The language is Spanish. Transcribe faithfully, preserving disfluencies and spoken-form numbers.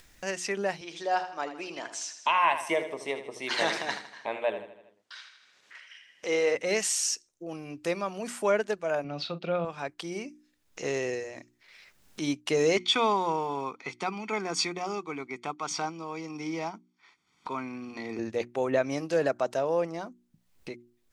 Es decir, las Islas Malvinas. Ah, cierto, cierto, sí. Ándale. eh, es un tema muy fuerte para nosotros aquí eh, y que de hecho está muy relacionado con lo que está pasando hoy en día con el despoblamiento de la Patagonia, que